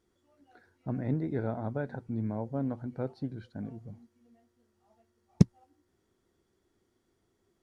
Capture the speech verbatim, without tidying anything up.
Am Ende ihrer Arbeit hatten die Maurer noch ein paar Ziegelsteine über.